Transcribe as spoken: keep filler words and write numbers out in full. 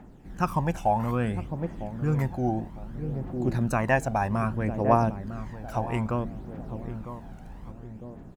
ถ้าเขาไม่ท้องนะเว้ยเรื่องนี้กูกูทำใจได้สบายมากเว้ยเพราะว่าเขาเองก็เขาเองก็